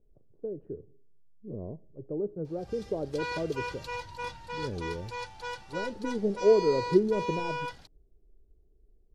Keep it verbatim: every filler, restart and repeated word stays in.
Very true. Well, like the listeners, Raccoon Squad, they're part of the show. Yeah, yeah. Rank these in order of who you want to match.